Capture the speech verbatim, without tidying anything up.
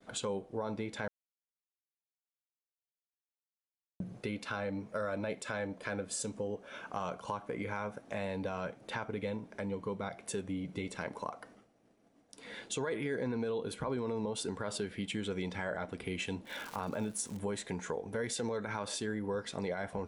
So we're on daytime, daytime or a nighttime kind of simple uh, clock that you have, and uh, tap it again and you'll go back to the daytime clock. So right here in the middle is probably one of the most impressive features of the entire application, um, and it's voice control. Very similar to how Siri works on the iPhone